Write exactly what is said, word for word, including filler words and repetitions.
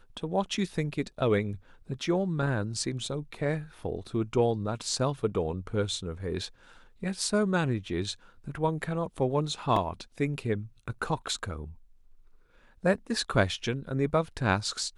to what you think it owing that your man seems so careful to adorn that self-adorned person of his, yet so manages that one cannot for one's heart think him a coxcomb. Let this question and the above tasks